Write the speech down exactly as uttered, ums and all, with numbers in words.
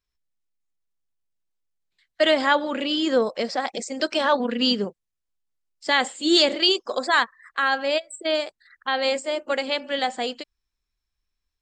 Pero es aburrido, o sea, siento que es aburrido. O sea, sí, es rico. O sea, a veces, a veces, por ejemplo, el asadito